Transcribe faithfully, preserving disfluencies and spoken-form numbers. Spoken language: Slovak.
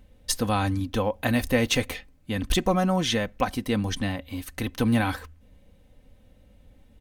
Investování do NFTček. Jen připomenu, že platit je možné i v kryptoměnách.